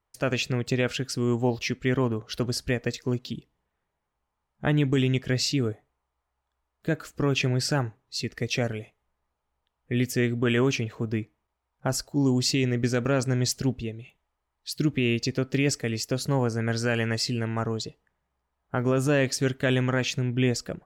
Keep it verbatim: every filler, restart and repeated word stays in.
достаточно утерявших свою волчью природу, чтобы спрятать клыки. Они были некрасивы, как, впрочем, и сам Ситка Чарли. Лица их были очень худы, а скулы усеяны безобразными струпьями. Струпья эти то трескались, то снова замерзали на сильном морозе, а глаза их сверкали мрачным блеском.